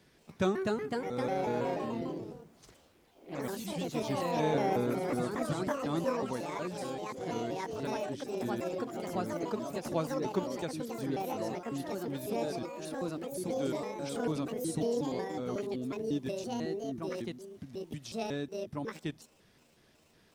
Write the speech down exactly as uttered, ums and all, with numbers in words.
Communication visuelle. Je suppose un peu de son, on met des budgets, des plans marketing.